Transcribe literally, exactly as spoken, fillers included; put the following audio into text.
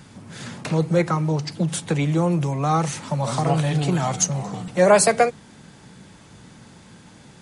մոտ մեկ կόμկոմ ութ տրիլիոն դոլար համախառն ներքին արդյունքում։ Եվրասիական